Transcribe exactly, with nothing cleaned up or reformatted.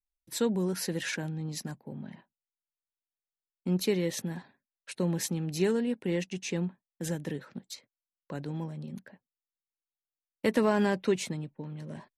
Лицо было совершенно незнакомое. «Интересно, что мы с ним делали, прежде чем задрыхнуть», — подумала Нинка. Этого она точно не помнила,